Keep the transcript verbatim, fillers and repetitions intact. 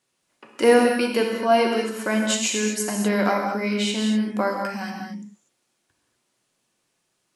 They would be deployed with French troops under Operation Barkhane.